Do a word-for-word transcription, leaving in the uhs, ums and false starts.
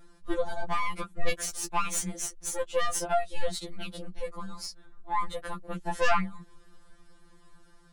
A little bag of mixed spices, such as are used in making pickles, or to cook with the fennel.